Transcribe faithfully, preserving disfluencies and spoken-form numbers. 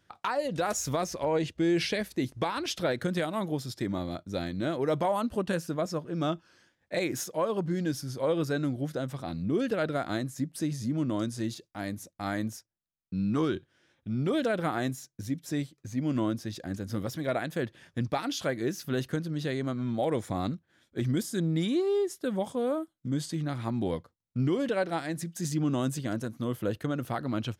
All das, was euch beschäftigt. Bahnstreik könnte ja auch noch ein großes Thema sein, ne? Oder Bauernproteste, was auch immer. Ey, es ist eure Bühne, es ist eure Sendung, ruft einfach an. null drei drei eins siebzig siebenundneunzig hundertzehn. null drei drei eins siebzig siebenundneunzig hundertzehn. Was mir gerade einfällt, wenn Bahnstreik ist, vielleicht könnte mich ja jemand mit dem Auto fahren. Ich müsste nächste Woche, müsste ich nach Hamburg. null drei drei eins siebzig siebenundneunzig hundertzehn. Vielleicht können wir eine Fahrgemeinschaft